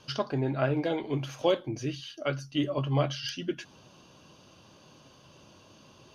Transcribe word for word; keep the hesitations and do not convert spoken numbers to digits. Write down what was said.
Stock in den Eingang und freuten sich, als die automatische Schiebetür